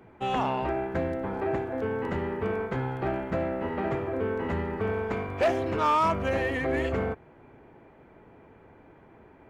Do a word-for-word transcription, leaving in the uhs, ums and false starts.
Hey, no, baby.